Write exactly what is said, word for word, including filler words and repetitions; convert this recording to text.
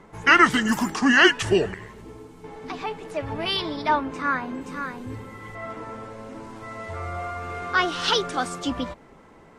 Anything you could create for me. I hope it's a really long time, time. I hate our stupid